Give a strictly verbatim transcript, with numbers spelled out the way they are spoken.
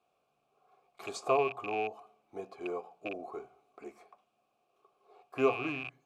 Kristalklar met haar ogenblik. Curlu